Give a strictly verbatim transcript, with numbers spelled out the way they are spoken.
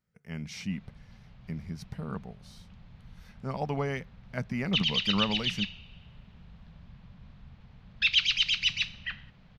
and sheep in his parables. And all the way at the end of the book in Revelation